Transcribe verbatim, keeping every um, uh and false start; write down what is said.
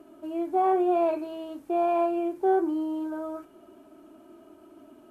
Zajeli cię, to milu.